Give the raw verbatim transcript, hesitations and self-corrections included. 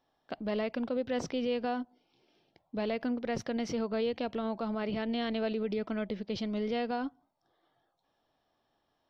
Bell icon को भी press कीजिएगा। बेल आइकन को प्रेस करने से होगा ये कि आप लोगों को हमारी हर नई आने वाली वीडियो का नोटिफिकेशन मिल जाएगा।